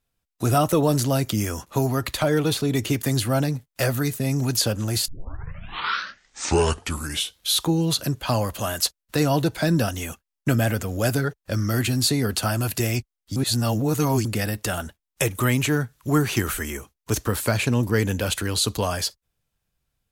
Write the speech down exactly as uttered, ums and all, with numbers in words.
Without the ones like you, who work tirelessly to keep things running, everything would suddenly stop. Factories, schools, and power plants, they all depend on you. No matter the weather, emergency, or time of day, you know we'll get it done. At Grainger, we're here for you with professional-grade industrial supplies.